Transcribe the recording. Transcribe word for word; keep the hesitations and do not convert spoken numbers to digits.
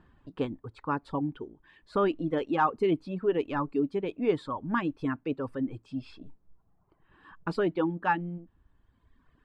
意见有一寡冲突，所以伊就要这个指挥的要求，这个乐手卖听贝多芬的指示。啊，所以中间